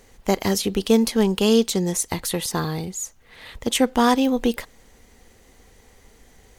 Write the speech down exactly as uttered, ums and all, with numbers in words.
that as you begin to engage in this exercise, that your body will become